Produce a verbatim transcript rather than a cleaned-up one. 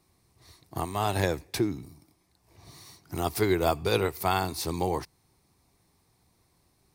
I might have two. And I figured I better find some more.